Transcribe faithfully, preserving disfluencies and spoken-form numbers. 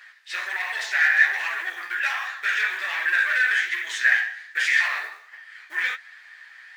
سرقوا القصة تاعو هربوهم بالله باش جابوا دراهم من الفلان باش يجيبوا سلاح باش يحاربوا.